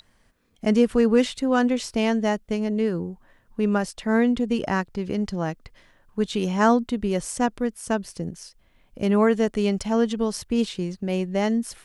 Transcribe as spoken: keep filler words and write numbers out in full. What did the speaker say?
And if we wish to understand that thing anew, we must turn to the active intellect, which he held to be a separate substance, in order that the intelligible species may thence